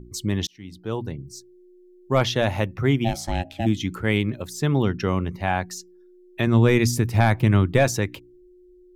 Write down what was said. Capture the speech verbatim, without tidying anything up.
Ministries buildings. Russia had previously accused Ukraine of similar drone attacks, and the latest attack in Odessa